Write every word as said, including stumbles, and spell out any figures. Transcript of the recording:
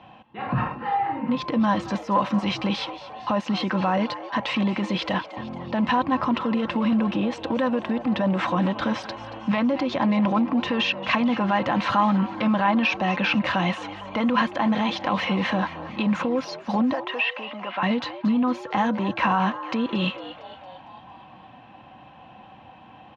Nicht immer ist es so offensichtlich. Häusliche Gewalt hat viele Gesichter. Dein Partner kontrolliert, wohin du gehst oder wird wütend, wenn du Freunde triffst. Wende dich an den runden Tisch Keine Gewalt an Frauen im Rheinisch-Bergischen Kreis. Denn du hast ein Recht auf Hilfe. Infos runder Tisch gegen Gewalt R B K punkt de